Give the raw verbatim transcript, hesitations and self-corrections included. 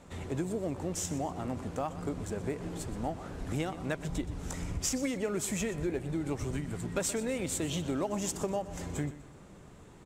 et de vous rendre compte six mois, un an plus tard que vous n'avez absolument rien appliqué. Si oui, eh bien le sujet de la vidéo d'aujourd'hui va vous passionner. Il s'agit de l'enregistrement d'une